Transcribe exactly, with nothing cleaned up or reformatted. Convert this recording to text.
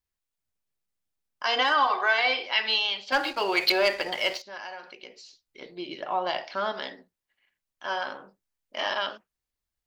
I know, right? I mean, some people would do it, but it's not, I don't think it's, it'd be all that common. Um, yeah.